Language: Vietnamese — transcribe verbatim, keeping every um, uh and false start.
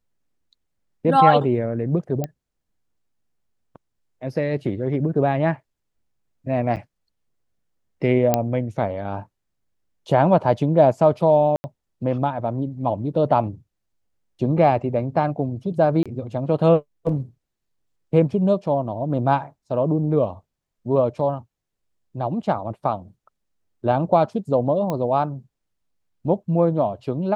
Tiếp Rồi. theo thì đến bước thứ ba. Em sẽ chỉ cho chị bước thứ ba nhá. Này này. Thì uh, mình phải uh, tráng và thái trứng gà sao cho mềm mại và mịn mỏng như tơ tằm. Trứng gà thì đánh tan cùng chút gia vị, rượu trắng cho thơm. Thêm chút nước cho nó mềm mại, sau đó đun lửa vừa cho nóng chảo mặt phẳng. Láng qua chút dầu mỡ hoặc dầu ăn. Múc muôi nhỏ trứng